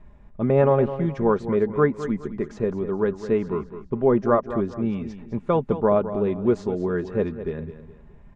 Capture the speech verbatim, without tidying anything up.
A man on a huge horse made a great sweep at Dick's head with a red saber. The boy dropped to his knees and felt the broad blade whistle where his head had been.